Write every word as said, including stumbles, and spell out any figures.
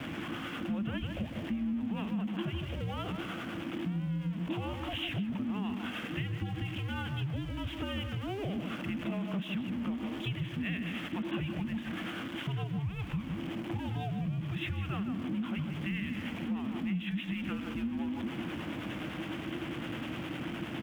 和太鼓っていうのは、まあ、太鼓はパーカッションかな、伝統的な日本のスタイルのパーカッション楽器ですね。まあ、太鼓です。そのグループ、このグループ集団に入って、まあ、練習していただけるのは